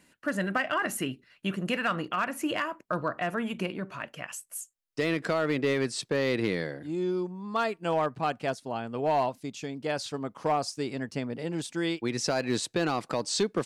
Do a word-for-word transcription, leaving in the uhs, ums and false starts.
presented by Odyssey. You can get it on the Odyssey app or wherever you get your podcasts. Dana Carvey and David Spade here. You might know our podcast Fly on the Wall, featuring guests from across the entertainment industry. We decided to do a spinoff called Super